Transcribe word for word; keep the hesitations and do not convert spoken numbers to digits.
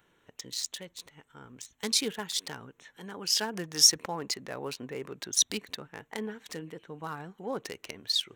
to stretch their arms. And she rushed out, and I was rather disappointed I wasn't able to speak to her. And after a little while, water came through.